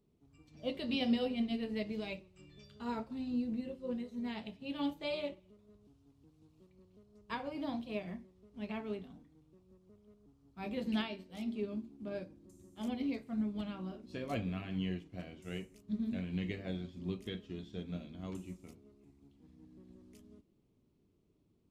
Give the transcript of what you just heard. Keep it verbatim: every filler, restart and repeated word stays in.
It could be a million niggas that be like, oh, Queen, you beautiful and this and that. If he don't say it, I really don't care. Like, I really don't. Like, it's nice, thank you, but I want to hear it from the one I love. Say like nine years passed, right? Mm-hmm. And a nigga has just looked at you and said nothing. How would you feel?